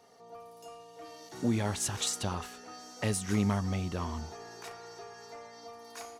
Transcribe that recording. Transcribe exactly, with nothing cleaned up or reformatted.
We are such stuff as dreams are made on.